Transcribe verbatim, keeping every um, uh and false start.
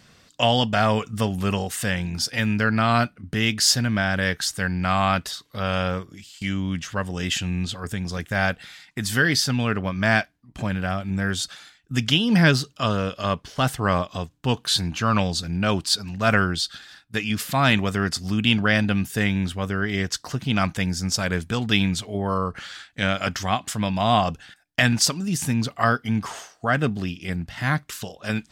all about the little things, and they're not big cinematics. They're not uh, huge revelations or things like that. It's very similar to what Matt pointed out. And there's, the game has a, a plethora of books and journals and notes and letters that you find, whether it's looting random things, whether it's clicking on things inside of buildings, or uh, a drop from a mob. And some of these things are incredibly impactful. And